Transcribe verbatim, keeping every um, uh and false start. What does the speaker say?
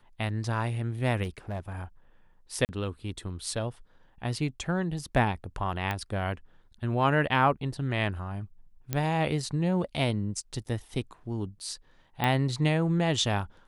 "And I am very clever," said Loki to himself as he turned his back upon Asgard and wandered out into Manheim. "There is no end to the thick woods, and no measure